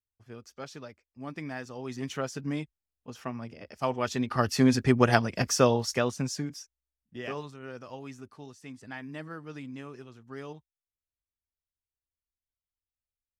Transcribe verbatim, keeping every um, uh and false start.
field, especially like one thing that has always interested me was from like if I would watch any cartoons and people would have like exoskeleton suits. Yeah, those are the, always the coolest things, and I never really knew it was real